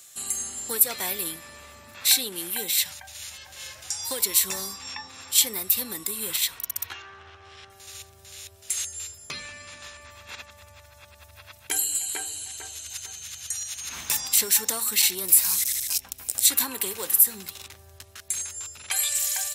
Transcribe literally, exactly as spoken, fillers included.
我叫白灵，是一名乐手，或者说，是南天门的乐手。手术刀和实验舱是他们给我的赠礼。